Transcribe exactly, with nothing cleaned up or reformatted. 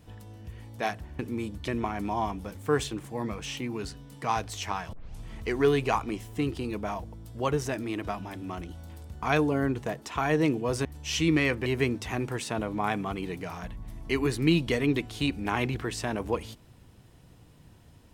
That me and my mom, but first and foremost, she was God's child. It really got me thinking about, what does that mean about my money? I learned that tithing wasn't, she may have been giving ten percent of my money to God. It was me getting to keep ninety percent of what he